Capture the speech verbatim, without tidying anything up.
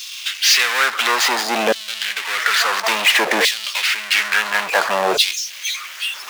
Savoy Place is the London headquarters of the Institution of Engineering and Technology.